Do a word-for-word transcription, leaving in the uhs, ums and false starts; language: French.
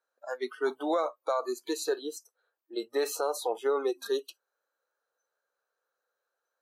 avec le doigt par des spécialistes, les dessins sont géométriques.